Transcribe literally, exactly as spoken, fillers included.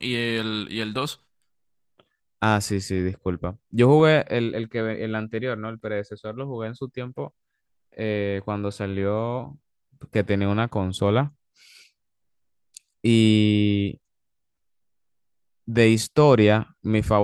y el, y el dos. Ah, sí, sí, disculpa. Yo jugué el, el que ve- el anterior, ¿no? El predecesor lo jugué en su tiempo eh, cuando salió que tenía una consola. Y de historia, mi favorito